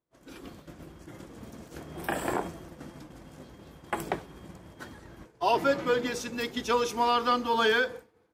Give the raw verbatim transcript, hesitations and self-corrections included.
Afet bölgesindeki çalışmalardan dolayı